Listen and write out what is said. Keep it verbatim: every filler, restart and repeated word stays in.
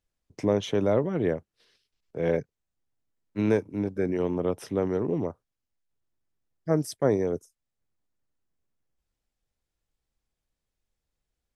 atılan şeyler var ya. e, ne, ne deniyor onları hatırlamıyorum ama. Pandispanya, evet.